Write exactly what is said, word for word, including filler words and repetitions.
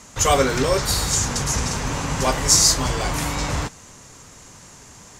travel a lot, but this is my life.